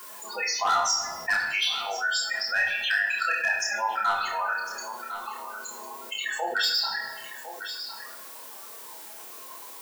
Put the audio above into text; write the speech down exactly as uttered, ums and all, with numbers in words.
Place files, application folders, things of that nature. If you click that, it's going to open up your, open up your, your folder system.